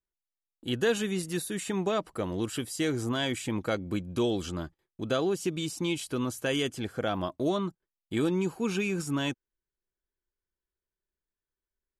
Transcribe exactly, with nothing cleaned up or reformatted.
И даже вездесущим бабкам, лучше всех знающим, как быть должно, удалось объяснить, что настоятель храма он, и он не хуже их знает.